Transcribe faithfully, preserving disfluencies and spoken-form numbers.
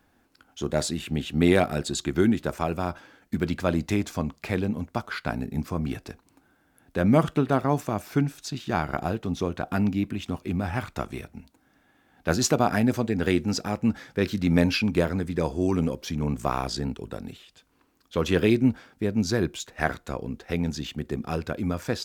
so dass ich mich mehr, als es gewöhnlich der Fall war, über die Qualität von Kellen und Backsteinen informierte. Der Mörtel darauf war fünfzig Jahre alt und sollte angeblich noch immer härter werden. Das ist aber eine von den Redensarten, welche die Menschen gerne wiederholen, ob sie nun wahr sind oder nicht. Solche Reden werden selbst härter und hängen sich mit dem Alter immer fester.